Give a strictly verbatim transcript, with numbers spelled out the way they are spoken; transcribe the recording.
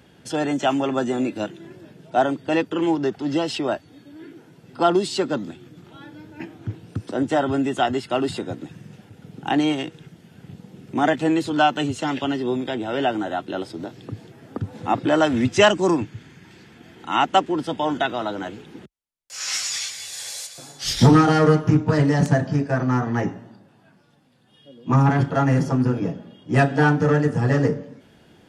सोयऱ्यांची अंमलबजावणी कर, कारण कलेक्टर महोदय तुझ्याशिवाय काढूच शकत नाही, संचारबंदीचा आदेश काढूच शकत नाही. आणि मराठ्यांनी सुद्धा आता ही शहाणपणाची भूमिका घ्यावी लागणार आहे. आपल्याला सुद्धा आपल्याला विचार करून आता पुढचं पाऊल टाकावं लागणार आहे. पुनरावृत्ती पहिल्यासारखी करणार नाही. महाराष्ट्राने हे समजून घ्या. एकदा अंतरावली झालेलं आहे.